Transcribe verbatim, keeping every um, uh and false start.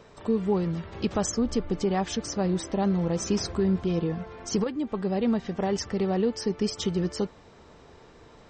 войну и, по сути, потерявших свою страну, Российскую империю. Сегодня поговорим о февральской революции тысяча девятьсот